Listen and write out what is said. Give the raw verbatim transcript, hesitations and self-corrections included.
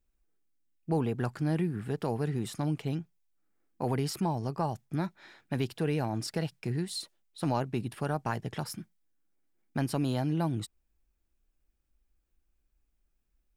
Boligblokkene ruvet over husene omkring, over de smale gatene med viktorianske rekkehus som var bygd for arbeiderklassen, men som i en lang